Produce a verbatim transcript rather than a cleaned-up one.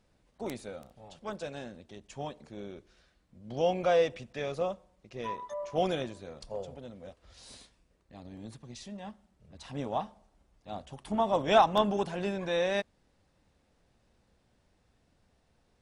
꼭 있어요. 어. 첫 번째는 이렇게 조언, 그 무언가에 빗대어서 이렇게 조언을 해주세요. 어. 첫 번째는 뭐야? 야, 너 연습하기 싫냐? 야, 잠이 와? 야, 적토마가 왜 앞만 보고 달리는데?